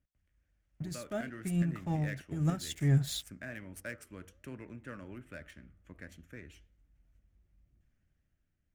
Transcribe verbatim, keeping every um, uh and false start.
Despite being called illustrious, some animals exploit total internal reflection for catching fish.